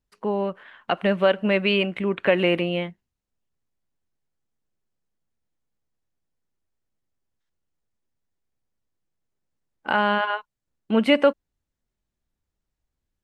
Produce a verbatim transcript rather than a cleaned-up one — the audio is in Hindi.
उसको अपने वर्क में भी इंक्लूड कर ले रही हैं। आ, मुझे तो